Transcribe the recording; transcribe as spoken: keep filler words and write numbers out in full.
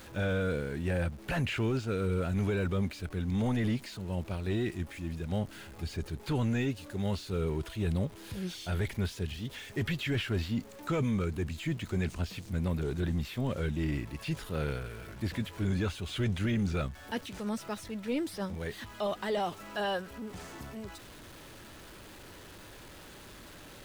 Il euh, y a plein de choses, euh, un nouvel album qui s'appelle Mon Élix, on va en parler, et puis évidemment de cette tournée qui commence euh, au Trianon, oui. avec Nostalgie. Et puis tu as choisi, comme d'habitude, tu connais le principe maintenant de, de l'émission, euh, les, les titres. Euh, qu'est-ce que tu peux nous dire sur Sweet Dreams? Ah, tu commences par Sweet Dreams? Oui. Oh, alors... Euh,